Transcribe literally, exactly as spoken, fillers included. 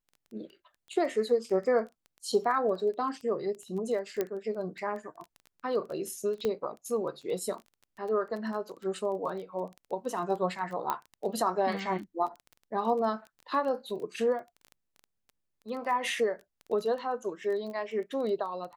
你确实确实，这启发我就是当时有一个情节是，就是这个女杀手，她有了一丝这个自我觉醒，她就是跟她的组织说，我以后我不想再做杀手了，我不想再杀人了。嗯、然后呢，她的组织应该是，我觉得她的组织应该是注意到了